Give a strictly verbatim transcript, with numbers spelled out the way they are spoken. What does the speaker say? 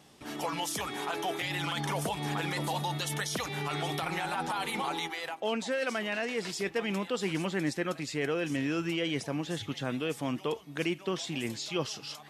Conmoción al coger el micrófono, el método de expresión, al montarme a la tarima libera. once de la mañana, diecisiete minutos, seguimos en este noticiero del mediodía y estamos escuchando de fondo gritos silenciosos.